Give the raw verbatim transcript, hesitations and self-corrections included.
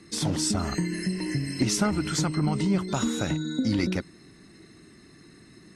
sont saints. Et saint veut tout simplement dire parfait. Il est capable.